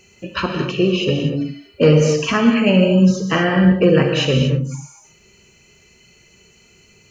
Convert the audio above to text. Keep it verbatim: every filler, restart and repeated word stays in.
publication is Campaigns and Elections.